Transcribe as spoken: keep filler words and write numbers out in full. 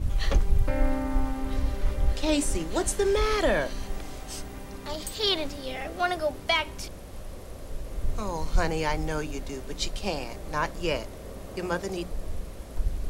Casey, what's the matter? I hate it here. I want to go back to... Oh, honey, I know you do, but you can't. Not yet. Your mother needs...